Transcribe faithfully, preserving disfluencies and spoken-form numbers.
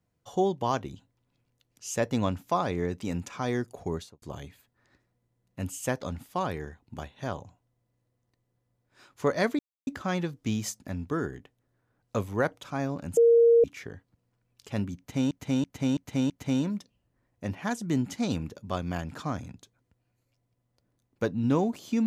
whole body, setting on fire the entire course of life, and set on fire by hell. For every kind of beast and bird, of reptile and creature, can be tamed, tamed, tamed, tamed, tamed, and has been tamed by mankind. But no human